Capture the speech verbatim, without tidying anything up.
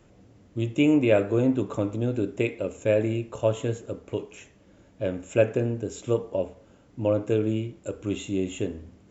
we think they're going to continue to take a fairly cautious approach and flatten the slope of monetary appreciation